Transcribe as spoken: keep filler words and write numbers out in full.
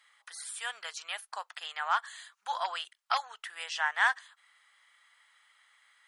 پزیسیۆن لە جنێڤ کۆبکەینەوە بۆ ئەوەی ئەو توێژانە